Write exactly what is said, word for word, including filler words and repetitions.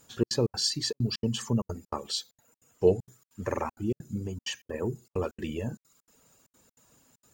Expressa les sis emocions fonamentals: por, ràbia, menyspreu, alegria...